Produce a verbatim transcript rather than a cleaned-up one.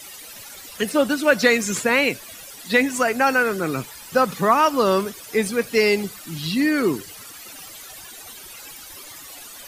And so this is what James is saying. James is like, no, no, no, no, no. The problem is within you.